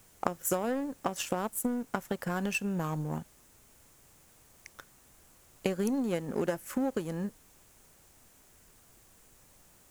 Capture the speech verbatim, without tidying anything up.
auf Säulen aus schwarzem afrikanischem Marmor. Erinien oder Furien